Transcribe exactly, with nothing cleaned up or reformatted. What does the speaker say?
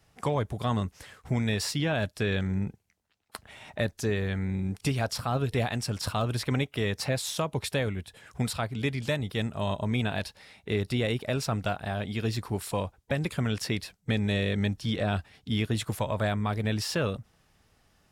går i programmet. Hun øh, siger, at... Øh, at øh, det her tredive, det her antal tredive, det skal man ikke øh, tage så bogstaveligt. Hun trækker lidt i land igen og, og mener, at øh, det er ikke alle sammen, der er i risiko for bandekriminalitet, men, øh, men de er i risiko for at være marginaliseret.